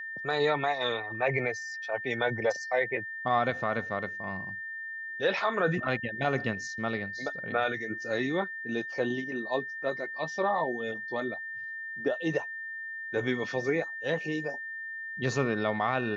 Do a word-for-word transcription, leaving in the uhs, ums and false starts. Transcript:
اسمها ايه ما- ماجنس مش عارف ايه ماجلس حاجه كده. اه عارف عارف عارف اه. اللي هي الحمرا دي. مالجن مالجنس مالجنس تقريبا. مالجنت ايوه، اللي تخليه الالت بتاعتك اسرع وبتولع. ده ايه ده؟ ده بيبقى فظيع يا اخي، ايه ده؟ يصل لو معاها